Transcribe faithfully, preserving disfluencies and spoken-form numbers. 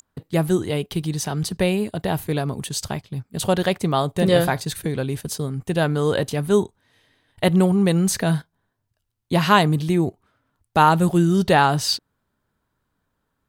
jeg ved, at jeg ikke kan give det samme tilbage, og der føler jeg mig utilstrækkelig. Jeg tror, det er rigtig meget den, ja. jeg faktisk føler lige for tiden. Det der med, at jeg ved, at nogle mennesker, jeg har i mit liv, bare vil rydde deres